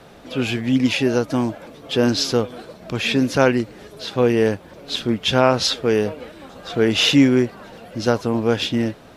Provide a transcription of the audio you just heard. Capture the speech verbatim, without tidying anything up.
którzy bili się za tą, często poświęcali swoje, swój czas, swoje, swoje siły za tą właśnie